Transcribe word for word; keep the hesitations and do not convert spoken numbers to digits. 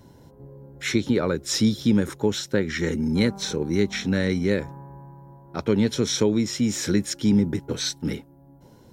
Všichni ale cítíme v kostech, že něco věčné je. A to něco souvisí s lidskými bytostmi.